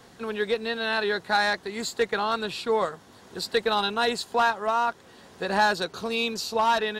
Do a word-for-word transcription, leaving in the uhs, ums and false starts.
When you're getting in and out of your kayak, that you stick it on the shore. You stick it on a nice flat rock that has a clean slide in it.